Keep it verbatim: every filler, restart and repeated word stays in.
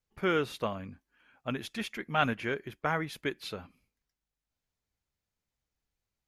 Pursstein, and its district manager is Barry Spitzer.